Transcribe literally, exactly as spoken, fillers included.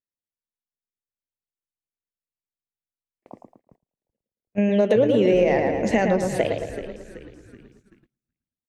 No tengo ni idea, o sea, no sé.